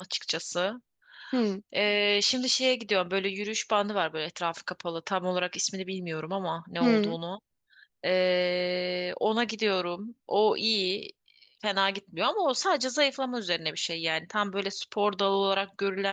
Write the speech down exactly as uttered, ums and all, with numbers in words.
açıkçası. Hı. Ee, şimdi şeye gidiyorum, böyle yürüyüş bandı var, böyle etrafı kapalı, tam olarak ismini bilmiyorum ama ne Hı. olduğunu. Ee, ona gidiyorum. O iyi. Fena gitmiyor ama o sadece zayıflama üzerine bir şey yani. Tam böyle spor dalı olarak görülen